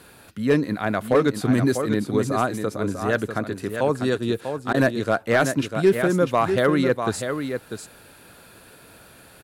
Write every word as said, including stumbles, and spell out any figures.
spielen. In einer Folge, in zumindest einer Folge, in den U S A, ist das eine sehr bekannte T V-Serie. Einer ihrer ersten Spielfilme war Harriet the